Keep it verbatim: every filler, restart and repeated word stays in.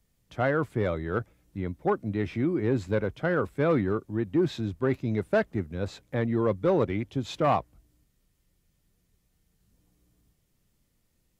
Tire failure. The important issue is that a tire failure reduces braking effectiveness and your ability to stop.